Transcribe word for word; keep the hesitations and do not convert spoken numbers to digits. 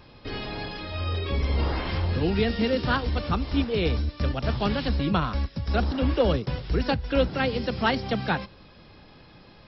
โรงเรียนเทเรซาอุปถัมภ์ทีม A จังหวัดนครราชสีมาสนับสนุนโดยบริษัทเกลือไกรเอ็นเตอร์ไพรส์จำกัด